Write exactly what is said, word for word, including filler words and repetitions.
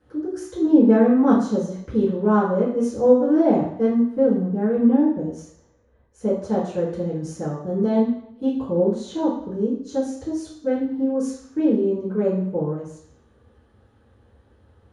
It looks to me very much as if Peter Rabbit is over there and feeling very nervous," said Tetra to himself, and then he called sharply, just as when he was free in the Green Forest.